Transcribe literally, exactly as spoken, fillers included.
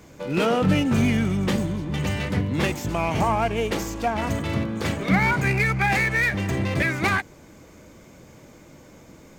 Loving you makes my heartache stop. Loving you, baby, is like...